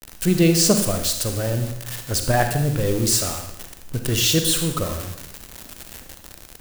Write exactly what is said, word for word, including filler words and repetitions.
Three days sufficed to land us back in the bay we sought, but the ships were gone.